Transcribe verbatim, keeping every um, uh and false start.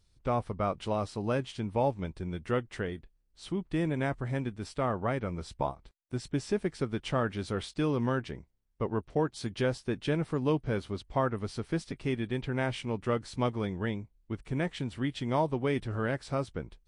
off about Jlas' alleged involvement in the drug trade, swooped in and apprehended the star right on the spot. The specifics of the charges are still emerging, but reports suggest that Jennifer Lopez was part of a sophisticated international drug smuggling ring, with connections reaching all the way to her ex-husband.